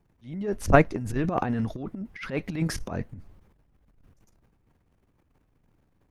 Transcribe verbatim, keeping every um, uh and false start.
Die Linie zeigt in Silber einen roten Schräglinksbalken.